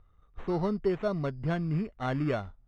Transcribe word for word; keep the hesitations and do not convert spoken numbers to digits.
सोहंतेचा मध्यान्ही Alia